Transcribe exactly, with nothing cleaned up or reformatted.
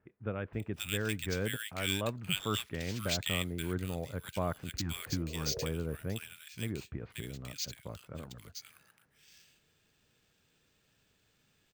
that I think it's very good. I loved the first game back on the original Xbox and P S two is where I played it, I think. Maybe it was P S two and not Xbox. I don't remember.